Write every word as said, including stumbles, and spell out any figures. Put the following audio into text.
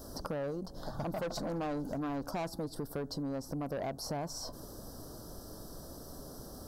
grade. Unfortunately, my my classmates referred to me as the Mother Abscess.